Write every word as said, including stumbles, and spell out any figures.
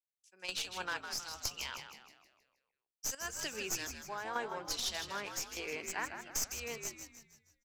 information when I'm starting out. So that's the reason why I want to share my experience and the experience